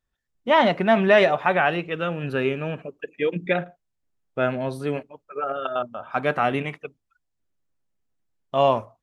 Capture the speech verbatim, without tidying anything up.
يعني كأنها ملاية او حاجة عليه كده، ونزينه ونحط فيونكة. فاهم قصدي؟ ونحط بقى حاجات عليه نكتب. اه.